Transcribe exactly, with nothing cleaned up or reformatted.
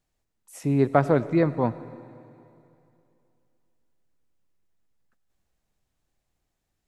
Sí, el paso del tiempo.